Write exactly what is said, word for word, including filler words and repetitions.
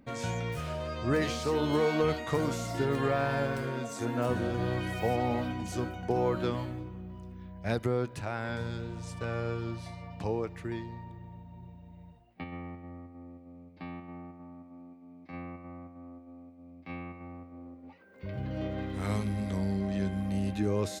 Racial roller coaster ads and other forms of boredom advertised as poetry. I know you need your